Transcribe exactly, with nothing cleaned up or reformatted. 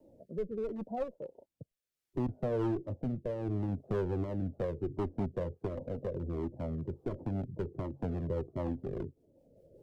This is what you pay for. Also, I think they need to remind themselves that this is their shot at getting who we can. The second the transfer window closes,